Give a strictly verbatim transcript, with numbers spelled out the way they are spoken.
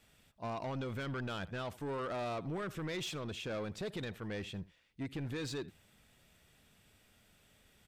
uh, on November ninth. Now, for uh, more information on the show and ticket information, you can visit